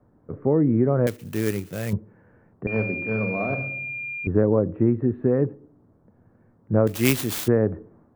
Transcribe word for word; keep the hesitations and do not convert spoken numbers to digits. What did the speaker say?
before you. You don't have to do anything to have eternal life. Is that what Jesus said? No, Jesus said,